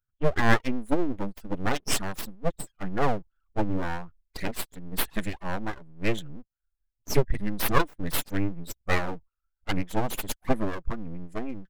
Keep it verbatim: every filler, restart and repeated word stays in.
you are invulnerable to the light source of which I know when you are cast in this heavy armour of reason. Cupid himself may strain his bow and exhaust his quiver upon you in vain.